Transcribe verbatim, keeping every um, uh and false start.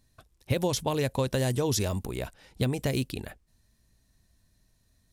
Hevosvaljakoita ja jousiampuja ja mitä ikinä.